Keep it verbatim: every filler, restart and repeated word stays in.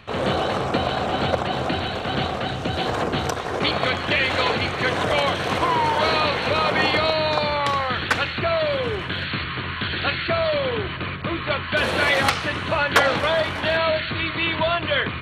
He could dangle, he could score. Who else? Bobby Orr! Let's go! Let's go! Who's the best night out in Thunder? Right now it's Stevie Wonder.